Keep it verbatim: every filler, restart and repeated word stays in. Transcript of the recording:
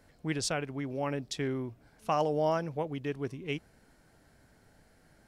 we decided we wanted to follow on what we did with the eight